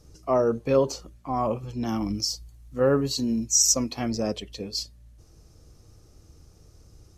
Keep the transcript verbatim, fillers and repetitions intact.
are built of nouns, verbs and sometimes adjectives.